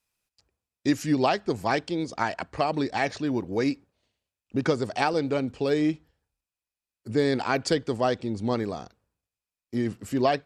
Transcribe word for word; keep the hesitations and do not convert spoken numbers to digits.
if you like the Vikings, I probably actually would wait, because if Allen doesn't play, then I'd take the Vikings money line. If, if you like